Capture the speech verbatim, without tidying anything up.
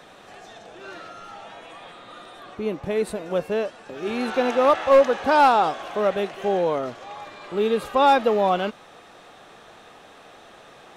Being patient with it. He's going to go up over top for a big four. Lead is five to one.